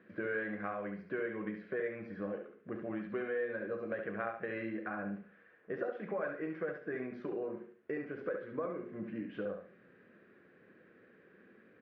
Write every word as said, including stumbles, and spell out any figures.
doing, how he's doing all these things, he's like with all these women and it doesn't make him happy, and it's actually quite an interesting sort of introspective moment from Future.